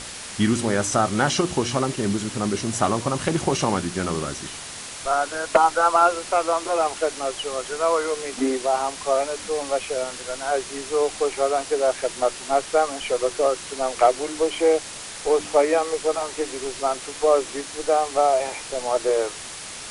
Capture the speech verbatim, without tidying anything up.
دیروز میسر نشد. خوشحالم که امروز میتونم بهشون سلام کنم. خیلی خوش آمدید جناب وزیر. بله، بنده هم عرض سلام دارم خدمت شما جناب آقای امیدی و همکارانتون و شنوندگان عزیز و خوشحالم که در خدمتتون هستم. انشالله کارتونم قبول باشه. عذرخواهی هم میکنم که دیروز من تو بازدید بودم و احتمال